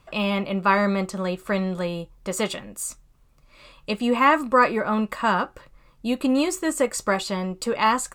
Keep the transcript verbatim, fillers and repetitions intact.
and environmentally friendly decisions. If you have brought your own cup, you can use this expression to ask